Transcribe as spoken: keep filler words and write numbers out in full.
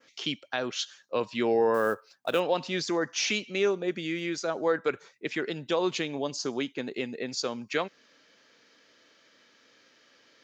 keep out of your, I don't want to use the word cheat meal, maybe you use that word, but if you're indulging once a week in, in, in some junk